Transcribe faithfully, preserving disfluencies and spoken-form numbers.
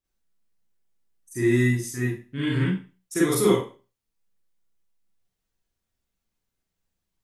Sei, sei. Uhum. Você gostou?